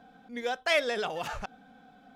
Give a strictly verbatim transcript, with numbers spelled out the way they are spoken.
เนื้อเต้นเลยเหรอวะ